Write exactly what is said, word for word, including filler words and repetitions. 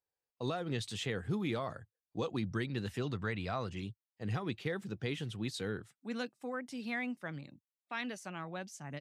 allowing us to share who we are, what we bring to the field of radiology, and how we care for the patients we serve. We look forward to hearing from you. Find us on our website at